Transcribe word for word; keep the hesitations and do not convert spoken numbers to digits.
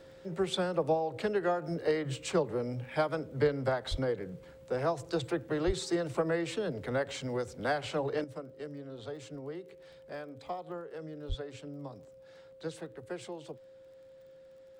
ten percent of all kindergarten-age children haven't been vaccinated. The Health District released the information in connection with National Infant Immunization Week and Toddler Immunization Month. District officials